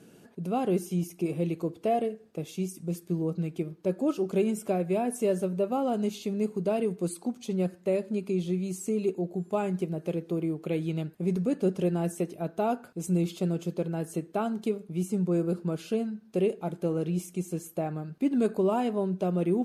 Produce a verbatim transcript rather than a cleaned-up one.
два російські гелікоптери та шість безпілотників. Також українська авіація завдавала нищівних ударів по скупченнях техніки й живій силі окупантів на території України. Відбито тринадцять атак, знищено чотирнадцять танків, вісім бойових машин, три артилерійські системи. Під Миколаєвом та Маріуполем